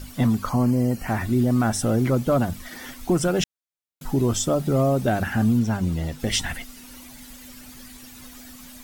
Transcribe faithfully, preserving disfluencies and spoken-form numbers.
امکان تحلیل مسائل را دارند. گزارش پوراستاد را در همین زمینه بشنوید.